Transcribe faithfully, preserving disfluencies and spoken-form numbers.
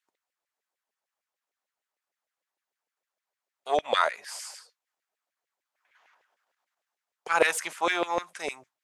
Ou mais. Parece que foi ontem.